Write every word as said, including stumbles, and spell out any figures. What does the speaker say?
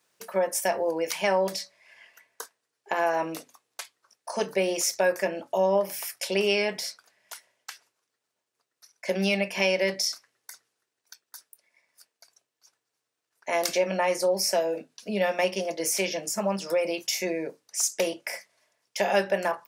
secrets that were withheld um, could be spoken of, cleared, communicated. And Gemini is also, you know, making a decision. Someone's ready to speak, to open up